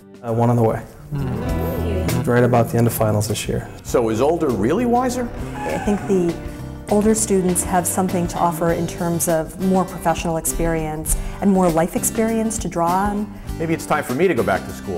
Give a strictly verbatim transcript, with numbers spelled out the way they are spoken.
Uh, one on the way. Mm. Right about the end of finals this year. So is Older really wiser? I think the older students have something to offer in terms of more professional experience and more life experience to draw on. Maybe it's time for me to go back to school.